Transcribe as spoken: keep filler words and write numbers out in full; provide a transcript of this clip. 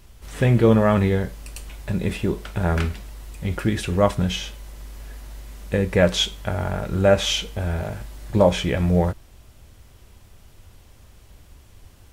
thing going around here, and if you um, increase the roughness, it gets uh, less uh, glossy and more